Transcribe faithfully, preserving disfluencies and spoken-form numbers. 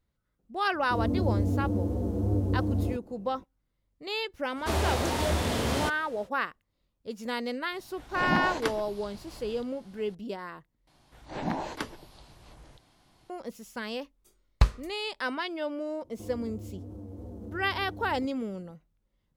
Bɔɔlo a wɔde wɔn nsa bɔ, akuturukubɔ, ne prama so agodie pii no ara wɔ hɔ a ɛgyina ne nan so paa wɔ wɔn nhyehyɛeɛ mu berɛ biara. Nsesaeɛ ne amanyɔ mu nsɛm nti, berɛ ɛrekɔ anim no,